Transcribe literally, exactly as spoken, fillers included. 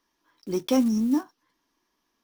Les canines